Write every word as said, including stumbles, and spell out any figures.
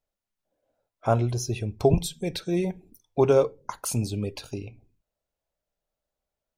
Handelt es sich um Punktsymmetrie oder Achsensymmetrie?